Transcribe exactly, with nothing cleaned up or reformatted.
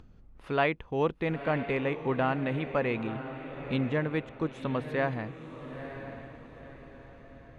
Flight ਹੋਰ ਤਿੰਨ ਘੰਟੇ ਲਈ ਉਡਾਣ ਨਹੀਂ ਭਰੇਗੀ। ਇੰਜਣ ਵਿੱਚ ਕੁੱਝ ਸਮੱਸਿਆ ਹੈ।